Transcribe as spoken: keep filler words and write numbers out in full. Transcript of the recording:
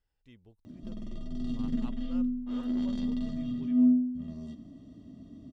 একটি বক্তৃতা দিয়ে আপনার বর্তমান পদ্ধতির পরিবর্তন